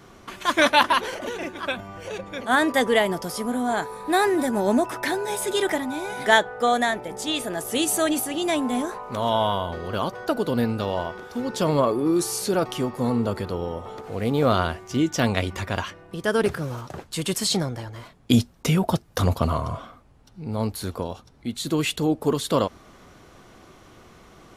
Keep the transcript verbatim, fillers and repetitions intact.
あんたぐらいの年頃は何でも重く考えすぎるからね。学校なんて小さな水槽に過ぎないんだよ。ああ、俺会ったことねえんだわ。父ちゃんはうっすら記憶あんだけど、俺にはじいちゃんがいたから。虎杖君は呪術師なんだよね。言ってよかったのかな。なんつうか、一度人を殺したら